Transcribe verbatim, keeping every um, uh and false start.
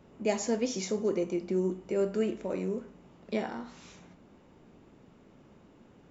their service is so good that they do they will do it for you yeah